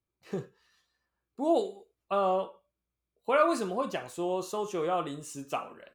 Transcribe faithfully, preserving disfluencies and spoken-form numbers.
不过呃，回来为什么会讲说 social 要临时找人？